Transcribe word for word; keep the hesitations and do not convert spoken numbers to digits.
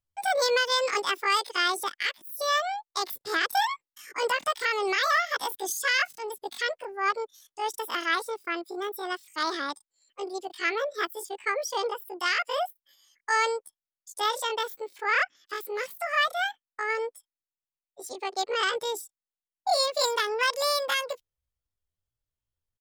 Unternehmerin und erfolgreiche Aktienexpertin. Und Doktor Carmen Meier hat es geschafft und ist bekannt geworden durch das Erreichen von finanzieller Freiheit. Und liebe Carmen, herzlich willkommen, schön, dass du da bist. Und stell dich am besten vor, was machst du heute? Und ich übergebe mal an dich. Vielen, vielen Dank, Madeleine, danke.